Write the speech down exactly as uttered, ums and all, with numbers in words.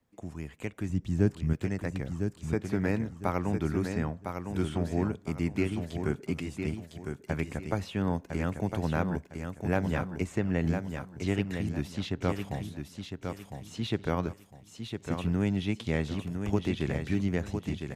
Découvrir quelques épisodes qui me tenaient à cœur. Cette semaine, parlons de l'océan, de son rôle et des dérives qui peuvent exister, avec la passionnante et incontournable Lamia Essemlali, directrice de Sea Shepherd France. Sea Shepherd, c'est une O N G qui agit pour protéger la biodiversité